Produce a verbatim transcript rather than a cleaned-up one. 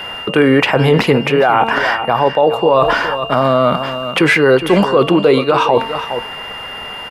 对于产品品质啊，然后包括嗯、呃，就是综合度的一个好。